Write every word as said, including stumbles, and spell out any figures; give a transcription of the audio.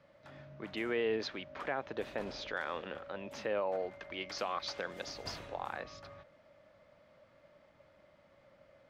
What we do is we put out the defense drone until we exhaust their missile supplies.